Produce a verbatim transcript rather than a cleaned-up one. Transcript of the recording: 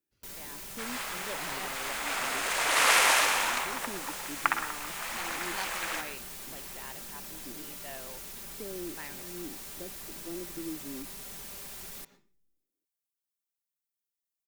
Nothing quite like that has happened to me, though. So, my own um, that's one of the reasons